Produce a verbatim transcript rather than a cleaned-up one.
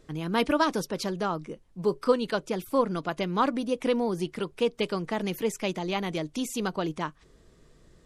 Ne ha mai provato Special Dog? Bocconi cotti al forno, patè morbidi e cremosi, crocchette con carne fresca italiana di altissima qualità.